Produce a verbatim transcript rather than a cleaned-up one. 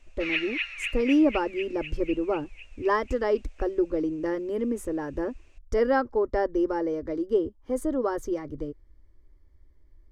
ಪಟ್ಟಣವು ಸ್ಥಳೀಯವಾಗಿ ಲಭ್ಯವಿರುವ ಲ್ಯಾಟರೈಟ್ ಕಲ್ಲುಗಳಿಂದ ನಿರ್ಮಿಸಲಾದ ಟೆರ್ರಾಕೋಟಾ ದೇವಾಲಯಗಳಿಗೆ ಹೆಸರುವಾಸಿಯಾಗಿದೆ.